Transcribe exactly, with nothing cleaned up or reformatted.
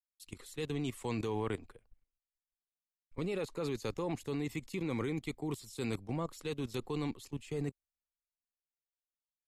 исследований фондового рынка. В ней рассказывается о том, что на эффективном рынке курсы ценных бумаг следуют законам случайной